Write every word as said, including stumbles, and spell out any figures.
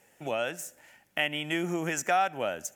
was, and he knew who his God was.